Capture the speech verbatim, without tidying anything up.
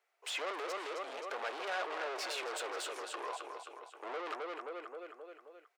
tomaría una decisión sobre su futuro.